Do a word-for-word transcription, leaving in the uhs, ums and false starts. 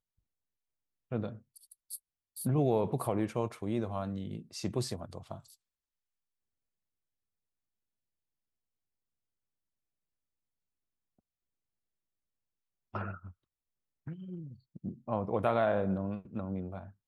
是的。如果不考虑说厨艺的话，你喜不喜欢做饭？哦，我大概能能明白。